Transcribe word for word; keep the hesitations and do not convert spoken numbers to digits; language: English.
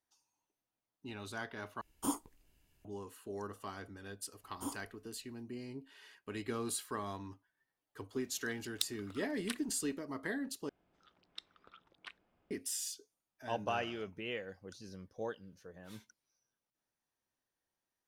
you know, Zac Efron of four to five minutes of contact with this human being, but he goes from complete stranger to, yeah, you can sleep at my parents' place. It's I'll buy uh, you a beer, which is important for him.